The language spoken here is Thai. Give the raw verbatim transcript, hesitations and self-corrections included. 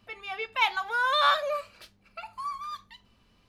เป็นเมียพี่เป็ดแล้วมึง